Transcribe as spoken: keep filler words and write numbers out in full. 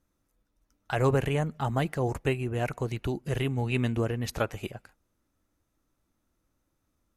Aro berrian hamaika aurpegi beharko ditu herri mugimenduaren estrategiak.